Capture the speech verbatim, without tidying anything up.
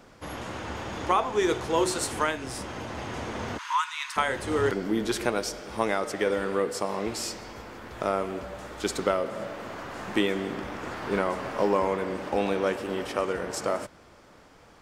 Probably the closest friends on the entire tour. And we just kind of hung out together and wrote songs, um, just about being, you know, alone and only liking each other and stuff.